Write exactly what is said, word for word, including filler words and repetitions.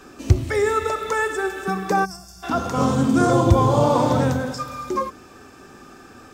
Feel the presence of God upon the waters.